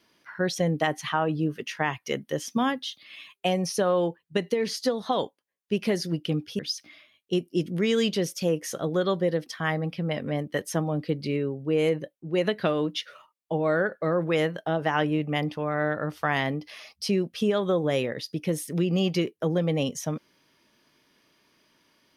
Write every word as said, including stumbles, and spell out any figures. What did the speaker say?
person, that's how you've attracted this much. And so, but there's still hope because we can pierce. It it really just takes a little bit of time and commitment that someone could do with with a coach or or with a valued mentor or friend to peel the layers, because we need to eliminate some